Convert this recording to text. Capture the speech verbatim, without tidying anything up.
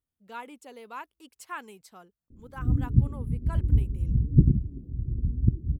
गाड़ी चलयबाक इच्छा नहि छल मुदा हमरा कोनो विकल्प नहि देल।